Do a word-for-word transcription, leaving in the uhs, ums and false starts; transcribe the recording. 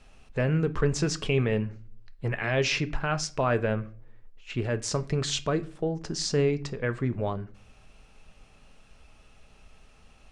Then the princess came in, and as she passed by them, she had something spiteful to say to every one.